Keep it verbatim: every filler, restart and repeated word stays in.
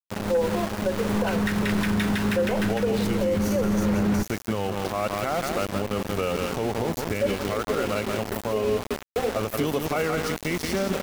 Signal podcast. I'm one of the co-hosts, Daniel Carter, and I come from uh, the field of higher education